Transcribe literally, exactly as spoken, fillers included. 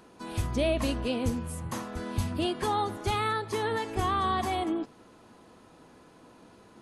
Day begins. He goes down to the garden.